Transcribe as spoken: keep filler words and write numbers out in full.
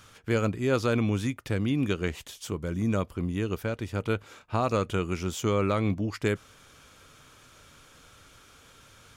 Während er seine Musik termingerecht zur Berliner Premiere fertig hatte, haderte Regisseur Lang buchstäblich